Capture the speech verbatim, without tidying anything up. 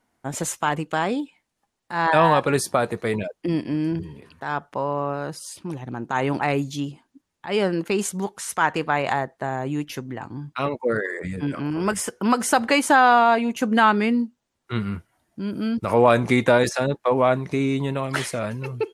uh, sa Spotify. Uh, Oo nga pala Spotify na. Mm-mm. Tapos, wala naman tayong I G. Ayun, Facebook, Spotify, at uh, YouTube lang. Anchor. Yun, Anchor. Mag- mag-sub kayo sa YouTube namin. Mm-mm. Mm-mm. Naka one K tayo sa ano, pa one K nyo na kami sa ano.